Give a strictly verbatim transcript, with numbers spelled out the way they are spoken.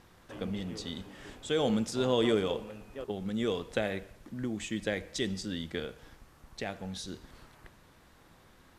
这个面积，所以我们之后又有我们又有在陆续在建置一个加工室。